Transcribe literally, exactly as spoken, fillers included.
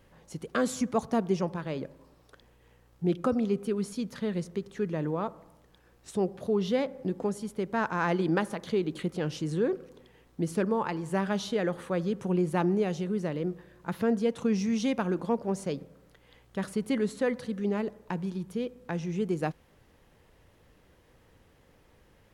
C'était insupportable des gens pareils. Mais comme il était aussi très respectueux de la loi, son projet ne consistait pas à aller massacrer les chrétiens chez eux, mais seulement à les arracher à leur foyer pour les amener à Jérusalem, afin d'y être jugés par le Grand Conseil, car c'était le seul tribunal habilité à juger des affaires.